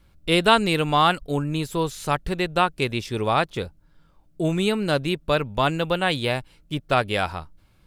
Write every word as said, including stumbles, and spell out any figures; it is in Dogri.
एह्‌दा निर्माण उन्नी सौ सट्ठ दे द्हाके दी शुरुआत च उमियम नदी पर ब'न्न बनाइयै कीता गेआ हा।